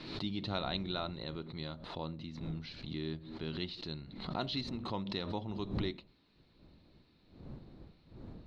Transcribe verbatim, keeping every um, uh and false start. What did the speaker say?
digital eingeladen. Er wird mir von diesem Spiel berichten. Anschließend kommt der Wochenrückblick.